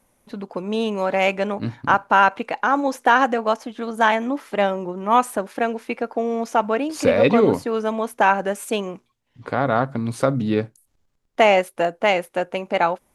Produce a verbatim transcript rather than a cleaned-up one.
do cominho, orégano, uhum. a páprica. A mostarda eu gosto de usar no frango. Nossa, o frango fica com um sabor incrível quando Sério? se usa mostarda, sim. Caraca, não sabia. Testa, testa, temperar o